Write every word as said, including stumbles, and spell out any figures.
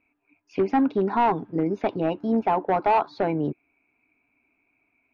小心健康，亂食嘢煙酒過多，睡眠